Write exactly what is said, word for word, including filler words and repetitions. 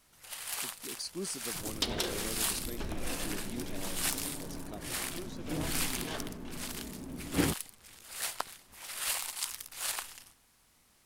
exclusive of one another, or the distinct features you have as a couple. Exclusive of one another.